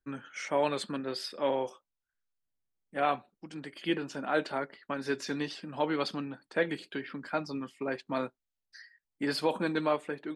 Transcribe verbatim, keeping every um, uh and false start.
schauen, dass man das auch ja gut integriert in seinen Alltag. Ich meine, es ist jetzt ja nicht ein Hobby, was man täglich durchführen kann, sondern vielleicht mal jedes Wochenende mal vielleicht